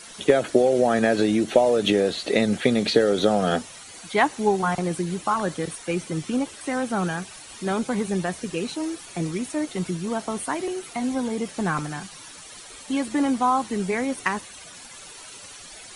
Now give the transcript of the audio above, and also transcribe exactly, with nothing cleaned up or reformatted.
Jeff Woolwine as a ufologist in Phoenix, Arizona. Jeff Woolwine is a ufologist based in Phoenix, Arizona, known for his investigations and research into U F O sightings and related phenomena. He has been involved in various aspects